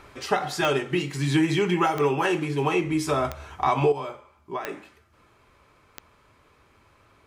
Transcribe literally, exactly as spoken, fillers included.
trap sounding beat, because he's, he's usually rapping on Wayne beats, and Wayne beats are, are more like